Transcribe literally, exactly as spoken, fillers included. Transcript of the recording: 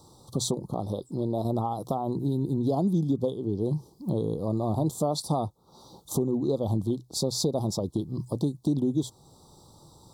person, Karl Hall, men han har, der er en, en, en jernvilje bagved det, øh, og når han først har fundet ud af, hvad han vil, så sætter han sig igennem, og det, det lykkes.